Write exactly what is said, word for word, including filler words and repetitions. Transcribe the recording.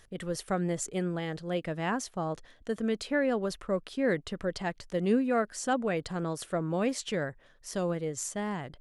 It was from this inland lake of asphalt that the material was procured to protect the New York subway tunnels from moisture, so it is said.